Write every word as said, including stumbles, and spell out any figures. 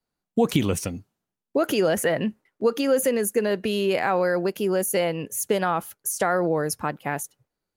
Wookiee Listen. Wookiee Listen. Wookiee Listen is going to be our Wiki Listen spin-off Star Wars podcast.